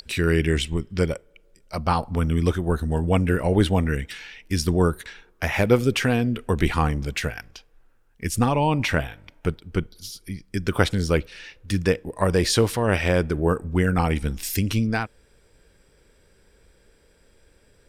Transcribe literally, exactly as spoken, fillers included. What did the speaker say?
curators that about when we look at work and we're wonder, always wondering, is the work ahead of the trend or behind the trend? It's not on trend, but but the question is like, did they are they so far ahead that we're we're not even thinking that?